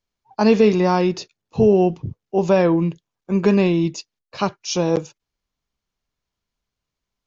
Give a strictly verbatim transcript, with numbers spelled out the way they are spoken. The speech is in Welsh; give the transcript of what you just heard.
Anifeiliaid pob o fewn yn gwneud cartref.